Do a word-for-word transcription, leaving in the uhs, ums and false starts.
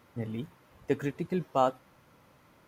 Nelly, the critical path